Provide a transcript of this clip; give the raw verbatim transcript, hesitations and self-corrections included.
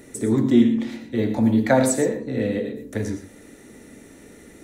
Es útil eh, comunicarse, eh, pues,